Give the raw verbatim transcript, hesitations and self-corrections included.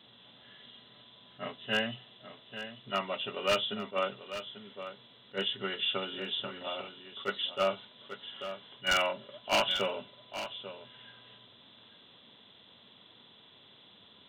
Okay, okay. Not much of a lesson, but a lesson, but basically it shows you some uh, quick stuff. Quick stuff. Now, also, also.